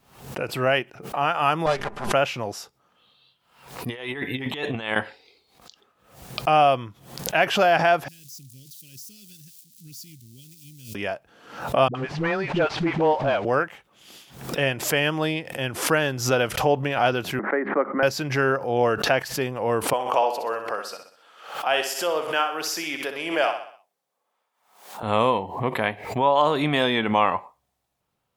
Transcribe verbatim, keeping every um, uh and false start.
That's right. I, I'm like a professionals. Yeah, you're you're getting there. Um, actually, I have had some votes, but I still haven't received one email yet. Um, it's mainly just people at work and family and friends that have told me either through Facebook Messenger or texting or phone calls or in person. I still have not received an email. Oh, okay. Well, I'll email you tomorrow.